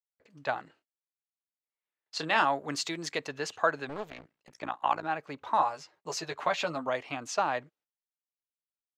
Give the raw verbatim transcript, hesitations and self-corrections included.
Done. So now, when students get to this part of the movie, it's going to automatically pause. They'll see the question on the right-hand side,